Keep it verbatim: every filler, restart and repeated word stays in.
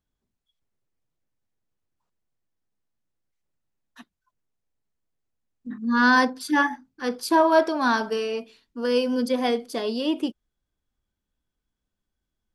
हाँ अच्छा। अच्छा हुआ तुम आ गए। वही मुझे हेल्प चाहिए ही थी।